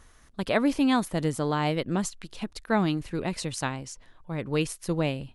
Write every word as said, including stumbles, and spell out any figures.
Like everything else that is alive, it must be kept growing through exercise, or it wastes away.